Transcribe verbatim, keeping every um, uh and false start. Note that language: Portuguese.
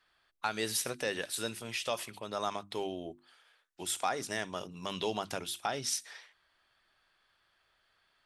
A mesma estratégia. A Suzanne von Richthofen, quando ela matou os pais, né? ma- Mandou matar os pais.